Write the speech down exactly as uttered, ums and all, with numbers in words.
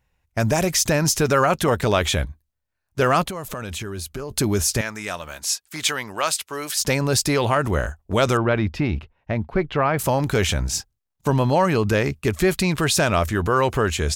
And that extends to their outdoor collection. Their outdoor furniture is built to withstand the elements, featuring rust-proof stainless steel hardware, weather-ready teak, and quick-dry foam cushions. For Memorial Day, get fifteen percent off your Burrow purchase